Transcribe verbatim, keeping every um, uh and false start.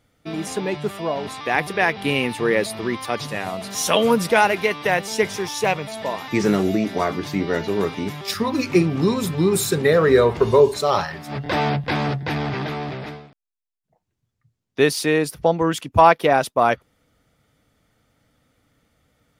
He needs to make the throws. Back-to-back games where he has three touchdowns. Someone's got to get that six or seven spot. He's an elite wide receiver as a rookie. Truly a lose-lose scenario for both sides. This is the Fumblerooski podcast by